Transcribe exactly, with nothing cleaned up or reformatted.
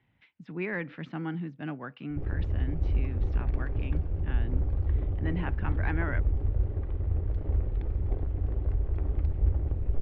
it's weird for someone who's been a working person to stop working and and then have conver- I remember